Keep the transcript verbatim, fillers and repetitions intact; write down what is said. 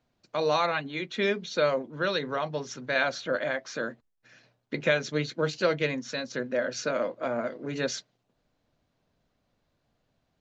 a lot on YouTube, so really Rumble's the best, or X, or because we we're still getting censored there. So uh, we just